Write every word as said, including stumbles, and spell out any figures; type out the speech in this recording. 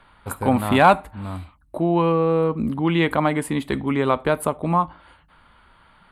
confiat, na, na. cu uh, gulie, că am mai găsit niște gulie la piață acum